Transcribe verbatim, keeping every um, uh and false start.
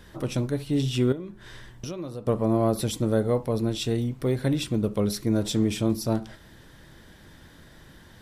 W pociągach jeździłem. Żona zaproponowała coś nowego, poznać się i pojechaliśmy do Polski na trzy miesiące.